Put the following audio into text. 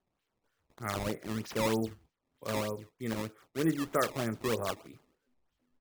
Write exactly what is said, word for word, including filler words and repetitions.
All right, and so, uh, you know, when did you start playing field hockey?